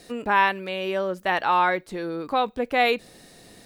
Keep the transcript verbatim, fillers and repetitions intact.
pan meals that are too complicated.